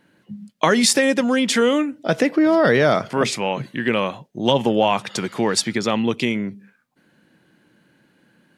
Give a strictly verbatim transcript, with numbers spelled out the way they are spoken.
Are you staying at the Marine Troon? I think we are, yeah. First of all, you're going to love the walk to the course because I'm looking